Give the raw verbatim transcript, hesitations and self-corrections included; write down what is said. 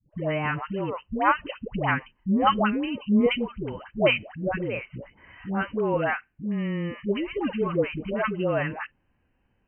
Creiamo solo quattro piani, non bambini di agricoltura, senza la crescita. Ancora, mh, ho visto il giornetto, la problema.